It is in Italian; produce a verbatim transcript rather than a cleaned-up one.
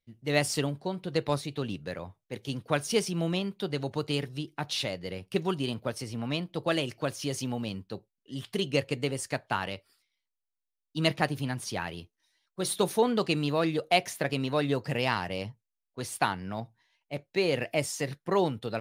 Deve essere un conto deposito libero, perché in qualsiasi momento devo potervi accedere. Che vuol dire in qualsiasi momento? Qual è il qualsiasi momento? Il trigger che deve scattare? I mercati finanziari. Questo fondo che mi voglio extra che mi voglio creare quest'anno è per essere pronto dal